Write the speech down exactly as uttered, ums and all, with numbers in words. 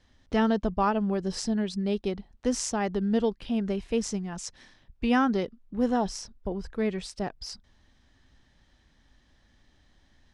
Down at the bottom were the sinners naked. This side, the middle, came they facing us. Beyond it, with us, but with greater steps.